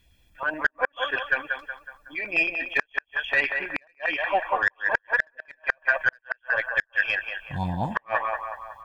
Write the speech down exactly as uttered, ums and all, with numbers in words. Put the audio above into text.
on system, you need to just say who the culprit is. Like